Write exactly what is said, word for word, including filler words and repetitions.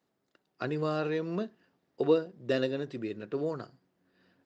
අනිවාර්යයෙන්ම ඔබ දැනගෙන තිබෙන්නට ඕන.